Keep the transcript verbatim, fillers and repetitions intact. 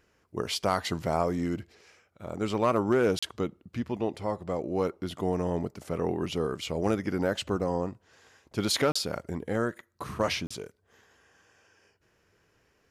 where stocks are valued. Uh, there's a lot of risk, but people don't talk about what is going on with the Federal Reserve. So I wanted to get an expert on to discuss that, and Eric crushes it.